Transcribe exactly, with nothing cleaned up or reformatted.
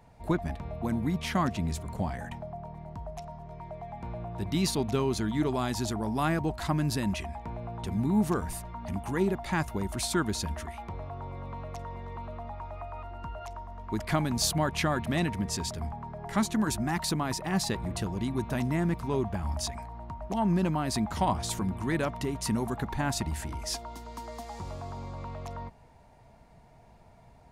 equipment when recharging is required. The diesel dozer utilizes a reliable Cummins engine to move earth and grade a pathway for service entry. With Cummins' Smart Charge Management System, customers maximize asset utility with dynamic load balancing, while minimizing costs from grid updates and overcapacity fees.